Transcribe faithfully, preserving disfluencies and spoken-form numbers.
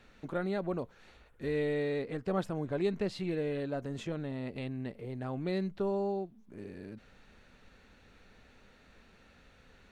Ucrania, bueno, eh, el tema está muy caliente, sigue la tensión en, en aumento. Eh,